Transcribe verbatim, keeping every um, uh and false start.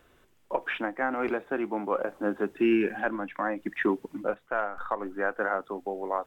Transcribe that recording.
ئۆپشنەکان ئەوەی لەسەری بوون بۆ ئەتنزیتی هەر مەجموعەیەکی بچوو بەستا خەڵک زیاتر هاتووە بۆ وڵات